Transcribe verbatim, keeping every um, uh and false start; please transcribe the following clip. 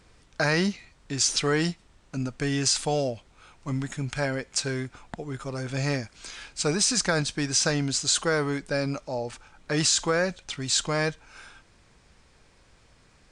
A is three and the B is four when we compare it to what we've got over here. So this is going to be the same as the square root then of A squared, three squared,